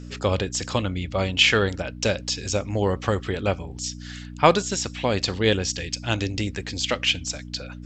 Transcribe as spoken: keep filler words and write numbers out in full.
safeguard its economy by ensuring that debt is at more appropriate levels. How does this apply to real estate and indeed the construction sector?